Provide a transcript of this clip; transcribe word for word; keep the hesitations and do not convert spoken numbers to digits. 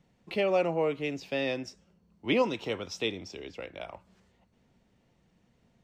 Carolina Hurricanes fans, we only care about the Stadium Series right now.